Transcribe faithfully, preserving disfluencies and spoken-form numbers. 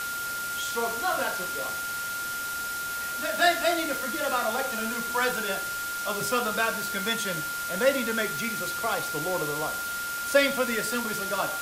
struggle. No, that's of God. They, they, they need to forget about electing a new president of the Southern Baptist Convention, and they need to make Jesus Christ the Lord of their life. Same for the Assemblies of God.